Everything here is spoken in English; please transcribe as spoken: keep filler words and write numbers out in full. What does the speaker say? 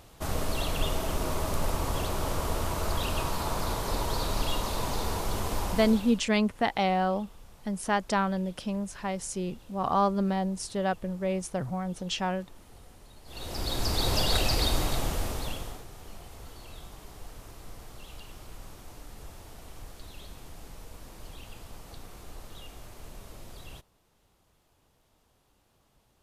Then he drank the ale and sat down in the king's high seat, while all the men stood up and raised their horns and shouted.